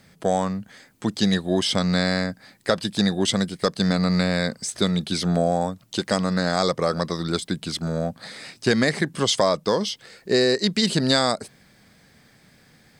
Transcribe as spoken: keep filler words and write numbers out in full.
που κυνηγούσανε, κάποιοι κυνηγούσανε και κάποιοι μένανε στον οικισμό και κάνανε άλλα πράγματα, δουλειές του οικισμού. Και μέχρι προσφάτως ε, υπήρχε μια